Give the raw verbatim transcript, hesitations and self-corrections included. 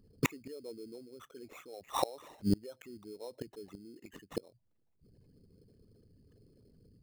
Figure dans de nombreuses collections en France, divers pays d'Europe, États-Unis, et cetera.